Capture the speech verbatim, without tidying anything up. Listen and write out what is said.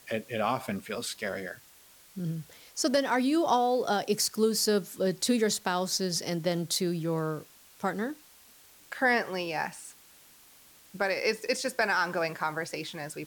it, it often feels scarier. Mm-hmm. So then are you all uh, exclusive uh, to your spouses and then to your partner? Currently, yes. But it's it's just been an ongoing conversation as we